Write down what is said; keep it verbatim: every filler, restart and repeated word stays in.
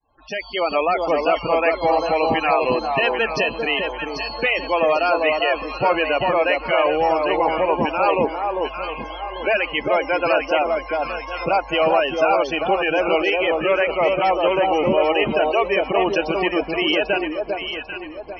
Očekivano lako, zapravo rekao u polufinalu. devet četiri, pet golova razlike, pobjeda Proreka u ovom drugom polufinalu. Veliki broj gledalaca prati ovaj završni turnir Evrolige. Proreka pravda ulogu favorita, dobije prvu četvrtinu tri jedan.